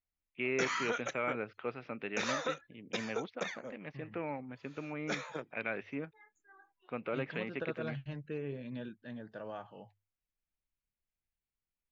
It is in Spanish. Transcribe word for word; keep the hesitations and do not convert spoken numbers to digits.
qué es que yo pensaba las cosas anteriormente y, y me gusta bastante, me siento, me siento muy agradecido con toda la ¿Y cómo te experiencia que trata la tenía. gente en el, en el trabajo?